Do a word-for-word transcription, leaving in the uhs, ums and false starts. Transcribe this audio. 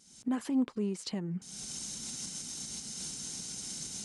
Nothing pleased him.